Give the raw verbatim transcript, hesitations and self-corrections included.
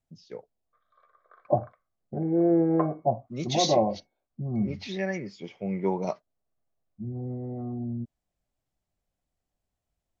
ですよ。あ、えー、あ、日中し、まだ、うん、日中じゃないんですよ、本業が。うーん。